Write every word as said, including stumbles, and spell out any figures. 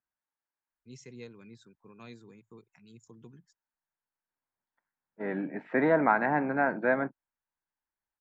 يعني ايه سيريال ويعني ايه سنكرونايز ويعني ايه فول دوبلكس؟ السيريال معناها ان انا زي ما انت